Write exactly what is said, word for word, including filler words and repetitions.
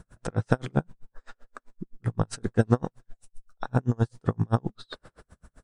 trazarla lo más cercano a nuestro mouse